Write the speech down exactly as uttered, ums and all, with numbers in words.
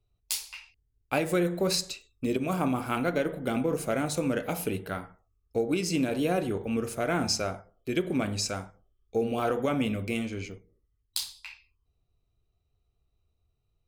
Ivory Coast ni rimwe aha mahanga gari kugamba Orufaransa omuri Afrika, obwizina ryaryo omu Rufaransa riri kumanyisa omwaro gw'amaino g'enjojo.